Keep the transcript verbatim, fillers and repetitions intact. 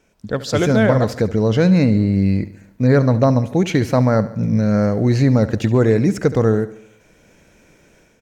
Абсолютно банковское приложение, и, наверное, в данном случае самая э, уязвимая категория лиц, которые